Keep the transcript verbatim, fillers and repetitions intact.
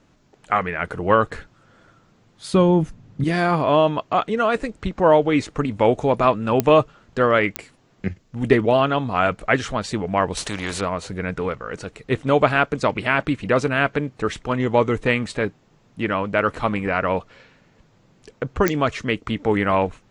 I mean, that could work. So, yeah, um, uh, you know, I think people are always pretty vocal about Nova. They're like, they want them. I, I just want to see what Marvel Studios is honestly going to deliver. It's like, if Nova happens, I'll be happy. If he doesn't happen, there's plenty of other things that, you know, that are coming that'll pretty much make people, you know,